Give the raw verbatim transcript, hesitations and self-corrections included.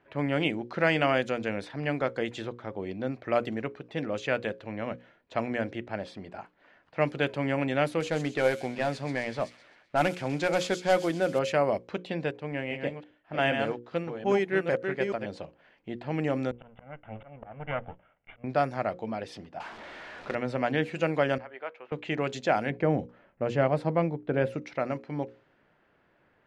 대통령이 우크라이나와의 전쟁을 삼 년 가까이 지속하고 있는 블라디미르 푸틴 러시아 대통령을 정면 비판했습니다. 트럼프 대통령은 이날 소셜미디어에 공개한 성명에서 나는 경제가 실패하고 있는 러시아와 푸틴 대통령에게 하나의 매우 큰 호의를 베풀겠다면서 이 터무니없는 전쟁을 당장 마무리하고 중단하라고 말했습니다. 그러면서 만일 휴전 관련 합의가 조속히 이루어지지 않을 경우 러시아가 서방국들에 수출하는 품목